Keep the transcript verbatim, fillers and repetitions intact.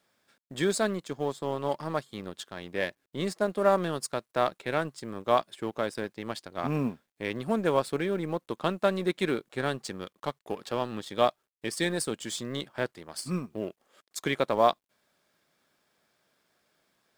じゅうさんにち放送のハマヒーの誓いでインスタントラーメンを使ったケランチムが紹介されていましたが、うんえー、日本ではそれよりもっと簡単にできるケランチムかっこ茶碗蒸しが エスエヌエス を中心に流行っています、うん、作り方は